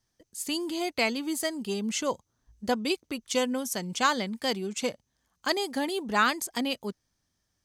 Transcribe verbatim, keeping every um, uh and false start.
સિંઘે television game show 'the big પિક્ચર'નું સંચાલન કર્યું છે અને ઘણી બ્રાન્ડ્સ અને ઉત્